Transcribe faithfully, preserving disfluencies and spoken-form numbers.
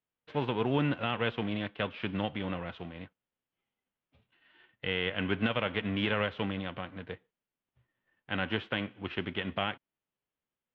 that were on that WrestleMania card should not be on a WrestleMania. Uh, and would never have gotten near a WrestleMania back in the day. And I just think we should be getting back